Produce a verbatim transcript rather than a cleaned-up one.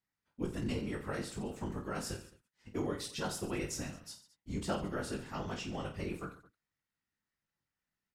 With the Name Your Price tool from Progressive, it works just the way it sounds. You tell Progressive how much you want to pay for